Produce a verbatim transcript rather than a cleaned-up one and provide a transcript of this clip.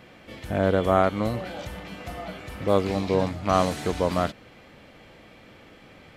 erre várnunk, de azt gondolom nálunk jobban meg.